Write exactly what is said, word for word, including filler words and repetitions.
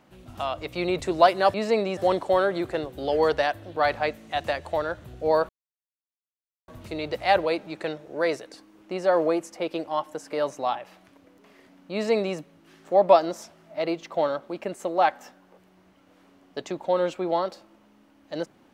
Uh, if you need to lighten up using these one corner, you can lower that ride height at that corner, or if you need to add weight, you can raise it. These are weights taking off the scales live. Using these four buttons at each corner, we can select the two corners we want, and this